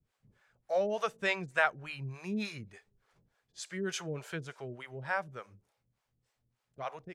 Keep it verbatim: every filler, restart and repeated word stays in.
All the things that we need, spiritual and physical, we will have them. God will take